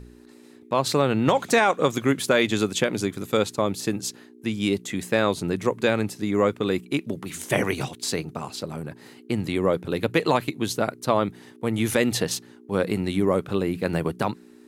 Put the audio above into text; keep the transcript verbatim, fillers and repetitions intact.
Barcelona knocked out of the group stages of the Champions League for the first time since the year two thousand. They dropped down into the Europa League. It will be very odd seeing Barcelona in the Europa League, a bit like it was that time when Juventus were in the Europa League and they were dumped